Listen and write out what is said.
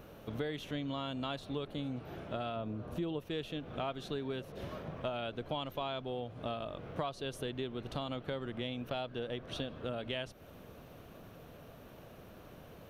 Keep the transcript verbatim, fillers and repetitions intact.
Very streamlined, nice looking, um, fuel efficient, obviously with uh, the quantifiable uh, process they did with the tonneau cover to gain five to eight percent uh, gas.